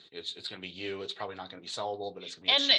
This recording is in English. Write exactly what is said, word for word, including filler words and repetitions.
It's, it's gonna be you. It's probably not gonna be sellable, but it's gonna be. And